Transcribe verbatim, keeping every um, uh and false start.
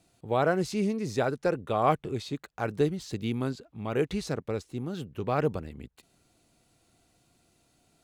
وارانسی ہٕنٛدِ زیادٕ تر گھاٹ ٲسِکھ اردٲہِمہِ صٔدی منٛز مرٲٹھۍ سرپرستی منٛز دُبارٕ بنٲومٕتۍ۔